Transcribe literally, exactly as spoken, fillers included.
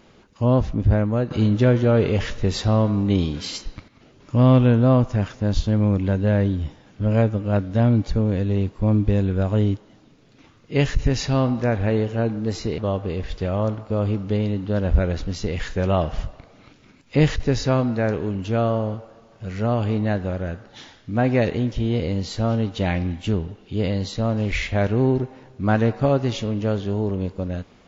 قاف می‌فرماید اینجا جای اختصام نیست. قال لا تختصموا لدی وقد قدمت الیکم بالوعید. اختصام در حقیقت مثل باب افتعال گاهی بین دو نفر است، مثل اختلاف. اختصام در اونجا راهی ندارد مگر اینکه یه انسان جنگجو، یه انسان شرور، ملکاتش اونجا ظهور میکند.